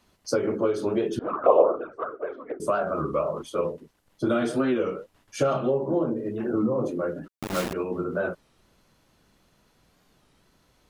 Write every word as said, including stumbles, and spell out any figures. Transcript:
Second place will get two hundred dollars, and first place will get five hundred dollars. So it's a nice way to shop local, and, and who knows, you might, you might do a little bit of that.